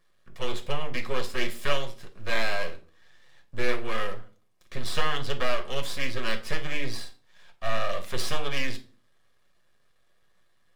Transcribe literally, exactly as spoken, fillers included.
postponed because they felt that there were concerns about off-season activities, uh, facilities